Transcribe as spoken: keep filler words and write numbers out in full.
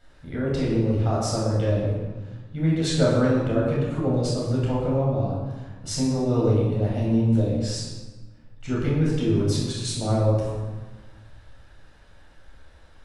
irritatingly hot summer day, you may discover in the darkened coolness of the tokonoma a single lily in a hanging vase. Dripping with dew, it seems to smile at